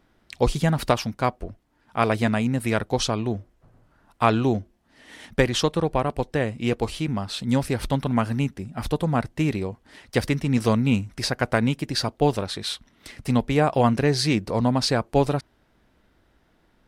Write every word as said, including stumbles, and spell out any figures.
Όχι για να φτάσουν κάπου, αλλά για να είναι διαρκώς αλλού. Αλλού. Περισσότερο παρά ποτέ η εποχή μας νιώθει αυτόν τον μαγνήτη, αυτό το μαρτύριο και αυτήν την ειδονή της ακατανίκητης απόδρασης, την οποία ο Αντρέ Ζιντ ονόμασε απόδραση